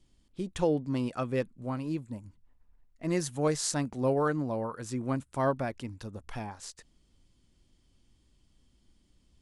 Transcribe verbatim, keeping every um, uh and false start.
He told me of it one evening, and his voice sank lower and lower as he went far back into the past.